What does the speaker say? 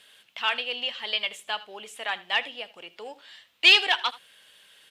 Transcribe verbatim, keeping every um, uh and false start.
ಠಾಣೆಯಲ್ಲಿ ಹಲ್ಲೆ ನಡೆಸಿದ ಪೊಲೀಸರ ನಡೆಯ ಕುರಿತು ತೀವ್ರ